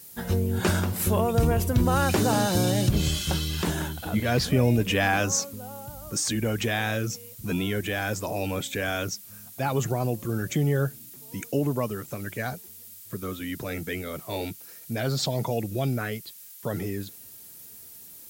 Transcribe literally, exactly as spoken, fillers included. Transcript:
For the rest of my life. You guys feeling the jazz, the pseudo jazz, the neo jazz, the almost jazz? That was Ronald Bruner Junior, the older brother of Thundercat, for those of you playing bingo at home. And that is a song called One Night from his